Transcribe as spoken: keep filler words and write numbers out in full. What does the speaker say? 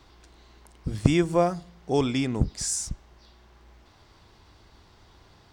Viva o Linux!